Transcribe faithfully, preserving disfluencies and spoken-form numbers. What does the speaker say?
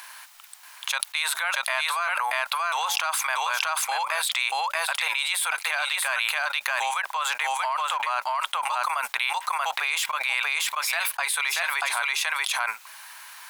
ਛੱਤੀਸਗੜ੍ਹ ਐਤਵਾਰ ਨੂੰ ਐਤਵਾਰ ਦੋ staff member staff O S D ਅਤੇ ਨਿੱਜੀ ਸੁਰੱਖਿਆ ਅਧਿਕਾਰੀ ਕੋਵਿਡ ਪੋਜ਼ਿਟਿਵ ਆਉਣ ਤੋਂ ਬਾਅਦ ਆਉਣ ਤੋਂ ਮੁੱਖ ਮੰਤਰੀ ਮੁੱਖ ਮੰਤਰੀ ਭੁਪੇਸ਼ ਬਘੇਲ ਸੈਲਫ ਆਈਸੋਲੇਸ਼ਨ ਵਿੱਚ ਆਈਸੋਲੇਸ਼ਨ ਵਿੱਚ ਹਨ।